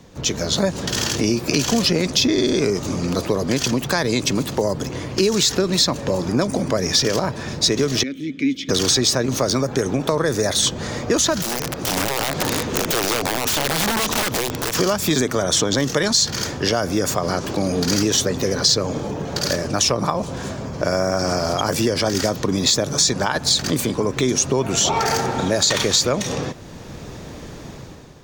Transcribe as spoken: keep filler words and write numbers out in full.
Né? E, e com gente, naturalmente, muito carente, muito pobre. Eu, estando em São Paulo e não comparecer lá, seria objeto de críticas. Vocês estariam fazendo a pergunta ao reverso. Eu sabia. Eu fui lá, fiz declarações à imprensa, já havia falado com o ministro da Integração é, Nacional, uh, havia já ligado para o Ministério das Cidades, enfim, coloquei-os todos nessa questão.